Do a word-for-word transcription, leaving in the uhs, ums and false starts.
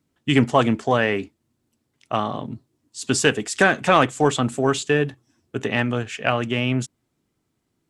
you can plug and play um, specifics, kind of, kind of like Force on Force did with the Ambush Alley games.